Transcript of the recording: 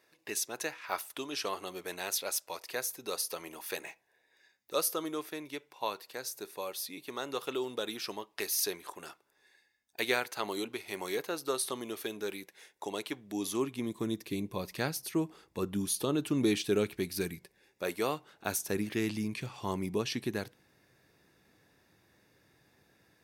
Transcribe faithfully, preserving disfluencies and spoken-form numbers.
قسمت هفتم شاهنامه به نثر از پادکست داستامینوفنه. داستامینوفن یه پادکست فارسیه که من داخل اون برای شما قصه میخونم. اگر تمایل به حمایت از داستامینوفن دارید، کمک بزرگی میکنید که این پادکست رو با دوستانتون به اشتراک بگذارید و یا از طریق لینک حامی باشه که در